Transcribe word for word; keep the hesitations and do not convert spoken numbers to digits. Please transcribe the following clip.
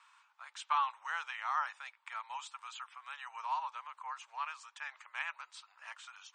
expound where they are. I think uh, most of us are familiar with all of them. Of course, one is the Ten Commandments in Exodus